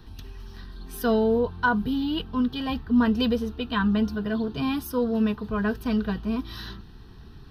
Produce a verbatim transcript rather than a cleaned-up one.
सो so, अभी उनके like monthly basis पे कैंपेन्स वगैरह होते हैं, सो so, वो मेरे को प्रोडक्ट सेंड करते हैं।